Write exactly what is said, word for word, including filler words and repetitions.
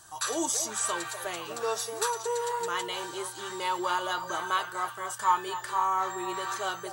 Oh, she's so fake. My name is Emanuela, but my girlfriends call me Kari. The club is